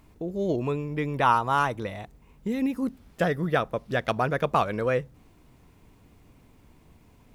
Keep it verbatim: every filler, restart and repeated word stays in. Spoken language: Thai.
โอ้โหมึงดึงดราม่าอีกแล้วเฮ้ยนี่กูใจกูอยากแบบอยากกลับบ้านไปกระเป๋าเลยนะเว้ย